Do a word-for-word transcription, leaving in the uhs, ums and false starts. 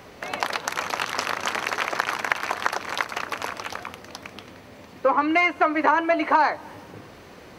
तो हमने इस संविधान में लिखा है